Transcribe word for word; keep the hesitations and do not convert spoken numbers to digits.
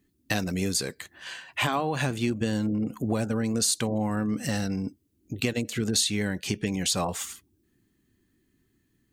and the music. How have you been weathering the storm and getting through this year and keeping yourself